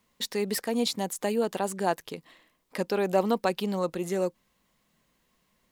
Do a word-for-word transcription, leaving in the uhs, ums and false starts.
что я бесконечно отстаю от разгадки, которая давно покинула пределы